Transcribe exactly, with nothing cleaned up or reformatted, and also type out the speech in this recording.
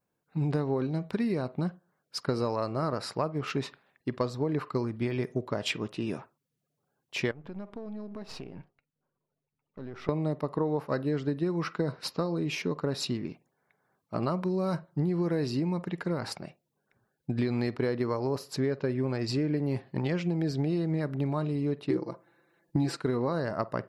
«Довольно приятно», – сказала она, расслабившись и позволив колыбели укачивать ее. «Чем ты наполнил бассейн?» Лишенная покровов одежды девушка стала еще красивей. Она была невыразимо прекрасной. Длинные пряди волос цвета юной зелени нежными змеями обнимали ее тело, не скрывая, а подчеркивая,